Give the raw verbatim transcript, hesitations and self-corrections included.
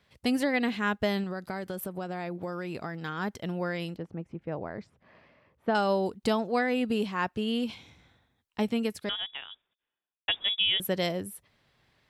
Things are going to happen regardless of whether I worry or not, and worrying just makes you feel worse. So don't worry, be happy. I think it's great as it is.